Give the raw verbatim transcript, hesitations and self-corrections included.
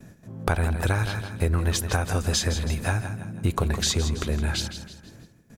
para entrar en un estado de serenidad y conexión plenas.